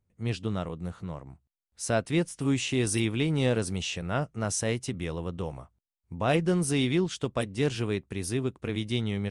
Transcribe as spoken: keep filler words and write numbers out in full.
международных норм. Соответствующее заявление размещено на сайте Белого дома. Байден заявил, что поддерживает призывы к проведению